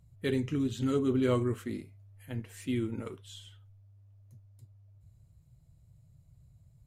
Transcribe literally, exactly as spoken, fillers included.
It includes no bibliography and few notes.